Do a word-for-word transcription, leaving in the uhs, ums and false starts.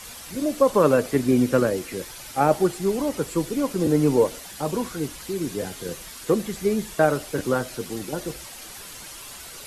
Ему попало от Сергея Николаевича, а после урока с упреками на него обрушились все ребята, в том числе и староста класса Булгаков.